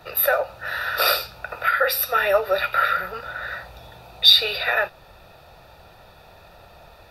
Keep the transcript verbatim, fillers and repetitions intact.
So, her smile lit up her room. She had